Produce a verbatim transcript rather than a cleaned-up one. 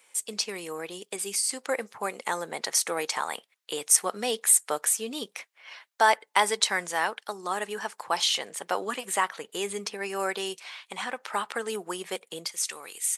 Interiority is a super important element of storytelling. It's what makes books unique. But as it turns out, a lot of you have questions about what exactly is interiority and how to properly weave it into stories.